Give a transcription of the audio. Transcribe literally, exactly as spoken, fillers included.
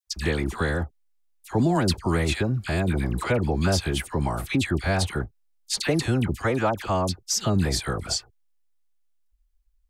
Daily Prayer. For more inspiration and an incredible message from our feature pastor, stay tuned to pray dot com Sunday service.